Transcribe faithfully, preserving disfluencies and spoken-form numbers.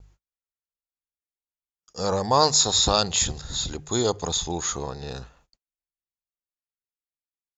роман сасанчин слепые прослушивания